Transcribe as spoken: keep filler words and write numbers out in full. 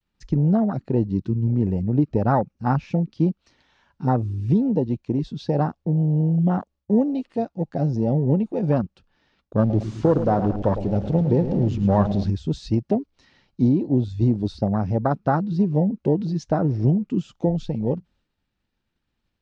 que não acreditam no milênio literal acham que a vinda de Cristo será uma única ocasião, um único evento. Quando for dado o toque da trombeta, os mortos ressuscitam e os vivos são arrebatados e vão todos estar juntos com o Senhor